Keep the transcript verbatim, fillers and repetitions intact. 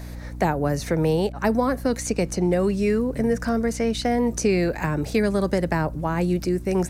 that was for me. I want folks to get to know you in this conversation, to um, hear a little bit about why you do things